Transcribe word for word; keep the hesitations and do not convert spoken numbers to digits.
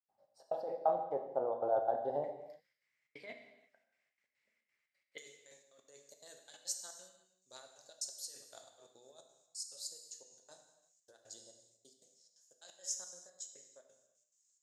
सबसे कम क्षेत्रफल वाला राज्य है, ठीक है। एक और देखते हैं, राजस्थान भारत का सबसे बड़ा और गोवा सबसे छोटा राज्य है, ठीक है। राजस्थान का क्षेत्रफल